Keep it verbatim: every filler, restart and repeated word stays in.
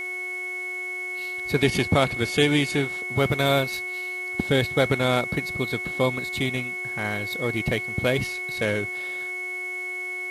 So this is part of a series of webinars. The first webinar, Principles of Performance Tuning, has already taken place. So